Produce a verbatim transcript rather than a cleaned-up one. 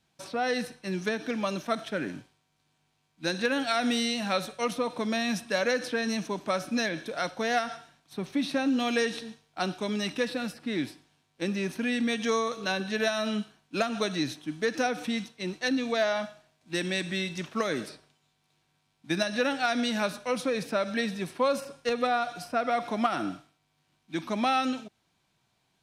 Strides in vehicle manufacturing. The Nigerian Army has also commenced direct training for personnel to acquire sufficient knowledge and communication skills in the three major Nigerian languages to better fit in anywhere they may be deployed. The Nigerian Army has also established the first ever cyber command. The command